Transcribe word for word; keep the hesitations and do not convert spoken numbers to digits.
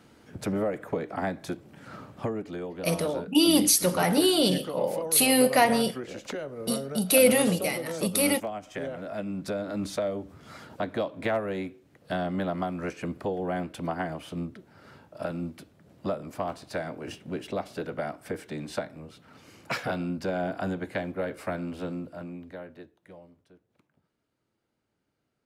えっと、ビーチとかにこう休暇に行けるみたいな、行ける。I got Gary, uh, Milan Mandaric, and Paul round to my house and and let them fight it out, which which lasted about fifteen seconds, and uh, and they became great friends. And and Gary did go on to